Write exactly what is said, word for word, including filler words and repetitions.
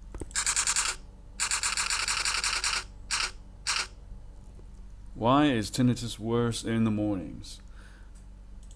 Why is tinnitus worse in the mornings?